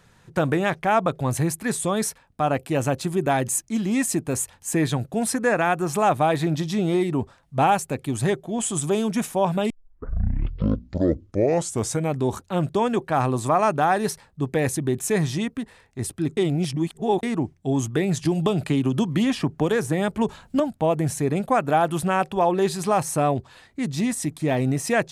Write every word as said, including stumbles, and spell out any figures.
Também acaba com as restrições para que as atividades ilícitas sejam consideradas lavagem de dinheiro. Basta que os recursos venham de forma proposta. O senador Antônio Carlos Valadares, do P S B de Sergipe, explica que bens do banqueiro ou os bens de um banqueiro do bicho, por exemplo, não podem ser enquadrados na atual legislação e disse que a iniciativa